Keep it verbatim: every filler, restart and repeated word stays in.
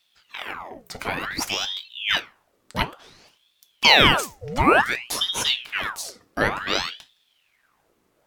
Secrets.